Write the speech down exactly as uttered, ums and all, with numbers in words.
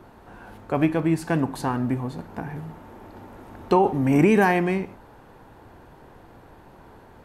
कभी कभी इसका नुकसान भी हो सकता है। तो मेरी राय में